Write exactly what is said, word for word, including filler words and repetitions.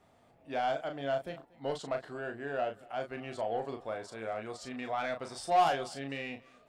Yeah, I mean, I think most of my career here, I've I've been used all over the place. You know, you'll see me lining up as a slot. You'll see me